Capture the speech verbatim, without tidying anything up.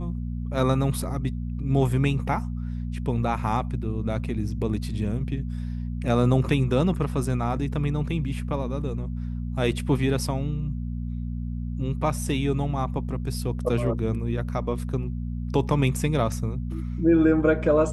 ela não sabe movimentar, tipo andar rápido, dar aqueles bullet jump. Ela não tem dano pra fazer nada e também não tem bicho pra ela dar dano. Aí tipo vira só um um passeio no mapa pra pessoa que tá jogando e acaba ficando totalmente sem graça, né? Me lembra aquelas